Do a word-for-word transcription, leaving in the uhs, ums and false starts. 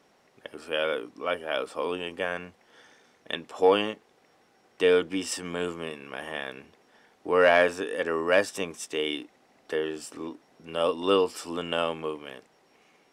If I, like I was holding a gun and pulling it, there would be some movement in my hand. Whereas at a resting state, there's no little to no movement.